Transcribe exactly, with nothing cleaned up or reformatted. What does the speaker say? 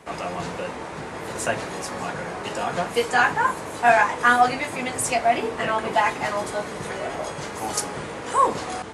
Not that one, but for the sake of this, we might go a bit darker. A bit darker? Alright, um, I'll give you a few minutes to get ready, and yeah, I'll cool. be back and I'll talk you through it all. Awesome. Oh.